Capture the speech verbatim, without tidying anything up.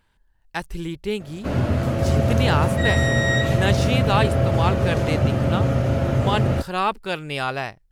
एथलीटें गी जित्तने आस्तै नशें दा इस्तेमाल करदे दिक्खना मन खराब करने आह्‌ला ऐ।